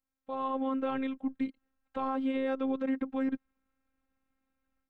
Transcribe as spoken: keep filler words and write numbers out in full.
பாவம் அந்த அணில் குட்டி, தாயே அதை உதறிட்டு போயிரு.